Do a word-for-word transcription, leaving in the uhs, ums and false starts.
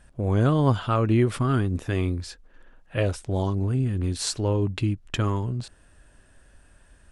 "Well, how do you find things?" asked Longley in his slow, deep tones.